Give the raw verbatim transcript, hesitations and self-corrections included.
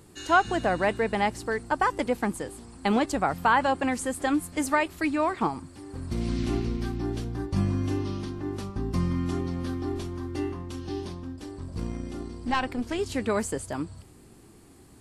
Talk with our Red Ribbon expert about the differences and which of our five opener systems is right for your home. Now to complete your door system,